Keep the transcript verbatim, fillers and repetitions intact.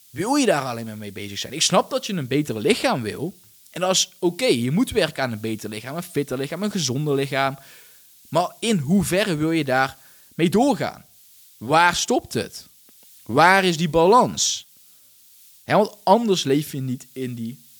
wil je daar alleen maar mee bezig zijn? Ik snap dat je een beter lichaam wil. En dat is oké, okay. Je moet werken aan een beter lichaam, een fitter lichaam, een gezonder lichaam. Maar in hoeverre wil je daar mee doorgaan? Waar stopt het? Waar is die balans? He, want anders leef je niet in die